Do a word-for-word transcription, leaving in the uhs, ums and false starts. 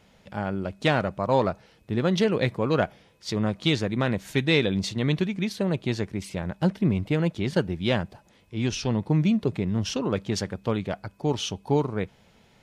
alla chiara parola dell'Evangelo, ecco allora se una Chiesa rimane fedele all'insegnamento di Cristo è una Chiesa cristiana, altrimenti è una Chiesa deviata. E io sono convinto che non solo la Chiesa cattolica ha corso, corre